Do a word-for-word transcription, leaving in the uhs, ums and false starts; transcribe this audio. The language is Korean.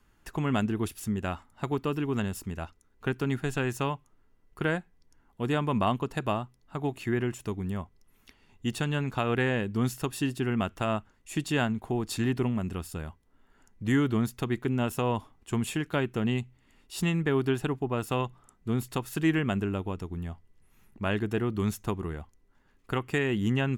특검을 만들고 싶습니다 하고 떠들고 다녔습니다. 그랬더니 회사에서 그래? 어디 한번 마음껏 해봐 하고 기회를 주더군요. 이천 년 가을에 논스톱 시리즈를 맡아 쉬지 않고 질리도록 만들었어요. 뉴 논스톱이 끝나서 좀 쉴까 했더니 신인 배우들 새로 뽑아서 논스톱 삼를 만들려고 하더군요. 말 그대로 논스톱으로요. 그렇게 이 년